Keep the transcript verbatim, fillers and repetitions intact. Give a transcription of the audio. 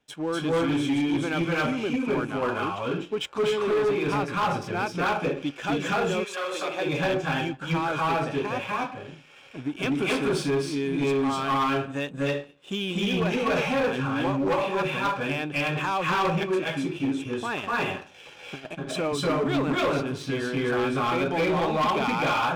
This word, this word is used even of human, human foreknowledge, which clearly, which clearly is positive. positive. It's, it's not that because, because you know something, something ahead of time, you caused, you caused it to happen. happen. The emphasis, the emphasis is, is on that, that he, he knew ahead, ahead of time what, what would happen and, and how, how he would execute his, his plan. plan. And so, so the real emphasis here is on that they belong to God.